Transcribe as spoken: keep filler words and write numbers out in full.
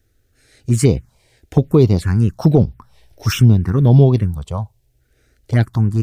이제 복구의 대상이 구십, 구십 년대로 넘어오게 된 거죠. 대학 동기